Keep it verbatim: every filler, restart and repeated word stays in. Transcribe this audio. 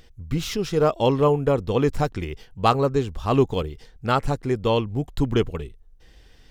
বিশ্বসেরা allrounder দলে থাকলে বাংলাদেশ ভালো করে, না থাকলে দল মুখ থুবড়ে পড়ে